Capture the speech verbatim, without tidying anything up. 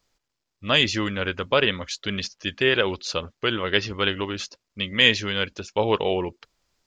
Naisjuunioride parimaks tunnistati Teele Utsal Põlva käsipalliklubist ning meesjuunioritest Vahur Oolup.